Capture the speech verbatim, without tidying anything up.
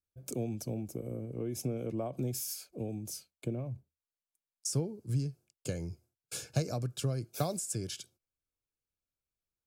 und, und äh, unseren Erlebnissen und genau. So wie Gang. Hey, aber Troy, ganz zuerst,